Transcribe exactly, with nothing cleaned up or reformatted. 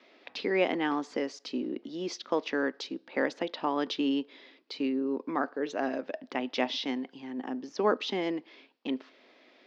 bacteria analysis to yeast culture to parasitology to markers of digestion and absorption, inflammation,